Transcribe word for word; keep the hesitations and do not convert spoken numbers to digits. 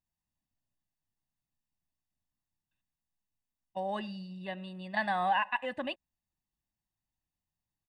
Olha, menina, não. A- a- Eu também.